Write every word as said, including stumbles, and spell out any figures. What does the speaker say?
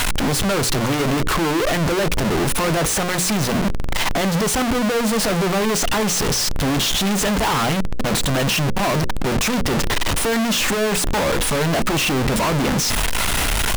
was most agreeably cool and delectable for that summer season, and the sample doses of the various ices to which Cheese and I, not to mention Pod, were treated, furnished rare sport for an appreciative audience.